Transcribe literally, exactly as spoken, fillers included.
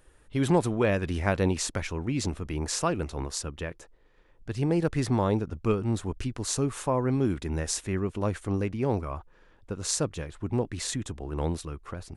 He was not aware that he had any special reason for being silent on the subject, but he made up his mind that the Burtons were people so far removed in their sphere of life from Lady Ongar that the subject would not be suitable in Onslow Crescent.